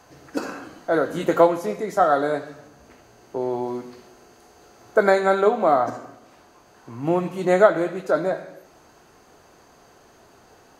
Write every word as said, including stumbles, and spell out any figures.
အဲ့တော့ဒီတကောင်စင်းကိစ္စကလည်းဟိုတနိုင်ငံလုံးမှာမွန်ပြည်နယ်ကလွဲပြီးကျန်တဲ့